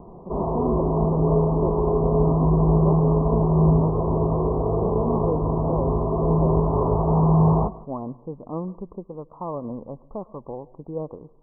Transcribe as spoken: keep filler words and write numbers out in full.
His own particular colony as preferable to the others.